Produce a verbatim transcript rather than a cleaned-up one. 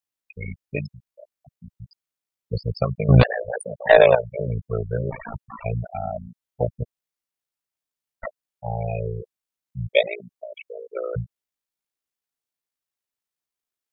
This is something that I have been doing for a very long time. Um, I banged my shoulder